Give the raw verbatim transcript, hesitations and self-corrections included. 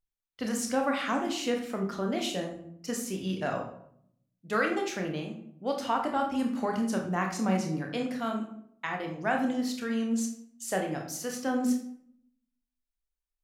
to discover how to shift from clinician to C E O. During the training, we'll talk about the importance of maximizing your income, adding revenue streams, setting up systems,